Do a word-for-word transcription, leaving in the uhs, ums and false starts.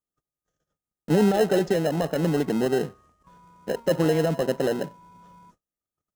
மூணு நாள் கழிச்சு எங்க அம்மா கண்ணு முழிக்கும் போது பெத்த பிள்ளைங்க தான் பக்கத்துல இல்ல.